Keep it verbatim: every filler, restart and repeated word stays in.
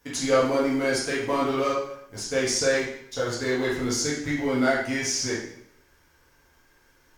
Get to y'all money, man. Stay bundled up and stay safe. Try to stay away from the sick people and not get sick.